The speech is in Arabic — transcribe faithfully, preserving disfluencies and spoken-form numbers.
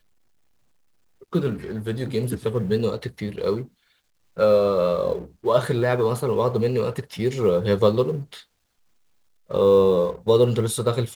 كده الف- الفيديو جيمز بتاخد مني وقت كتير قوي. آه واخر لعبه مثلا واخده مني وقت كتير، آه، هي فالورنت. آه فالورنت لسه داخل